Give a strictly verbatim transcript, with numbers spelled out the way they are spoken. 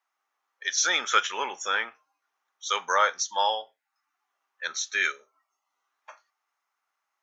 It seemed such a little thing, so bright and small, and still.